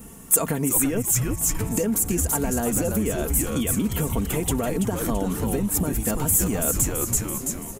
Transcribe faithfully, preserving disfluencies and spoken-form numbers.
Organisiert, Dembskis allerlei serviert. Ihr Mietkoch und Caterer im Dachraum, wenn's mal wieder passiert.